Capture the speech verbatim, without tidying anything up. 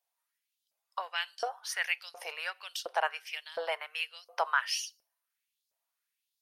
Obando se reconcilió con su tradicional enemigo Tomás.